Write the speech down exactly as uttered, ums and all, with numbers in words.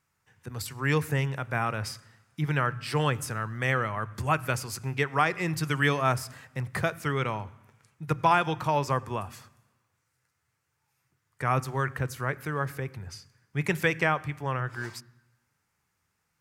The most real thing about us, even our joints and our marrow, our blood vessels, can get right into the real us and cut through it all. The Bible calls our bluff. God's word cuts right through our fakeness. We can fake out people in our groups.